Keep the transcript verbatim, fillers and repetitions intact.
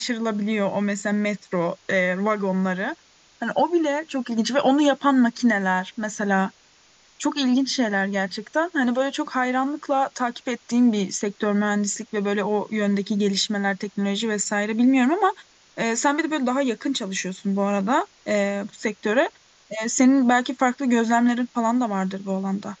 ulaştırılabiliyor o mesela metro e, vagonları. Hani o bile çok ilginç ve onu yapan makineler mesela çok ilginç şeyler gerçekten. Hani böyle çok hayranlıkla takip ettiğim bir sektör mühendislik ve böyle o yöndeki gelişmeler, teknoloji vesaire bilmiyorum ama e, sen bir de böyle daha yakın çalışıyorsun bu arada e, bu sektöre. E, senin belki farklı gözlemlerin falan da vardır bu alanda.